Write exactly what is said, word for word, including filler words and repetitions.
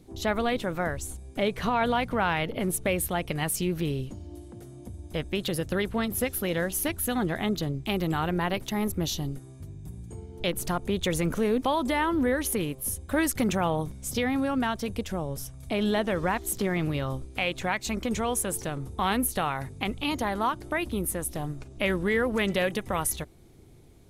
Chevrolet Traverse, a car-like ride in space like an S U V. It features a three point six liter six-cylinder engine and an automatic transmission. Its top features include fold-down rear seats, cruise control, steering wheel mounted controls, a leather-wrapped steering wheel, a traction control system, OnStar, an anti-lock braking system, a rear window defroster.